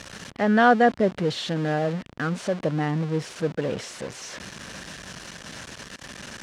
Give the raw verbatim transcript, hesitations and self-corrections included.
Another petitioner, answered the man with the braces.